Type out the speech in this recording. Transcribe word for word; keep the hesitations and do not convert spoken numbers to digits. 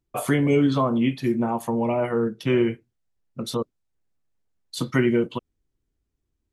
Free movies on YouTube now, from what I heard too. That's a, it's a pretty good place.